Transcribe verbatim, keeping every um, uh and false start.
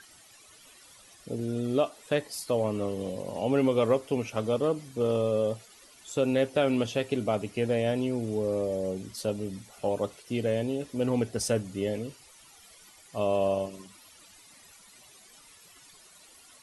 لا فاكس طبعا، أنا عمري ما جربته ومش هجرب، آه، خصوصا ان هي بتعمل مشاكل بعد كده يعني، وبتسبب حوارات كتيرة يعني، منهم التسدي يعني. آه